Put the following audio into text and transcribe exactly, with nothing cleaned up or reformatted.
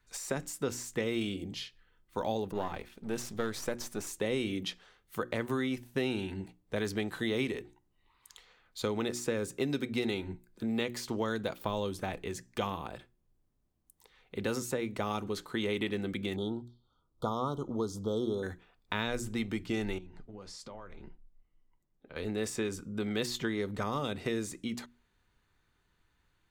sets the stage for all of life. This verse sets the stage for everything that has been created. So when it says in the beginning, the next word that follows that is God. It doesn't say God was created in the beginning. God was there as the beginning was starting. And this is the mystery of God, his eternal.